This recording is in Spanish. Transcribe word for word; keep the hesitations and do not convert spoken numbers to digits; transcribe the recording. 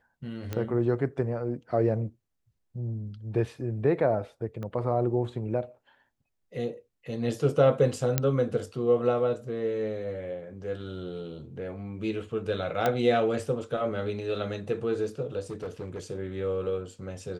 O sea, creo Ujú. yo que tenía, habían mm, des- décadas de que no pasaba algo similar. Eh, en esto estaba pensando mientras tú hablabas de, del- de un virus pues, de la rabia o esto, pues claro, me ha venido a la mente pues esto, la situación que se vivió los meses